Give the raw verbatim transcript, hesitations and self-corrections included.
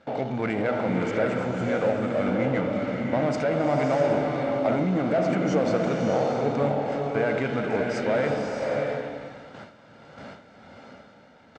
Gucken, wo die herkommen. Das gleiche funktioniert auch mit Aluminium. Machen wir es gleich nochmal genauso. Aluminium, ganz typisch aus der dritten Hauptgruppe, reagiert mit O zwei.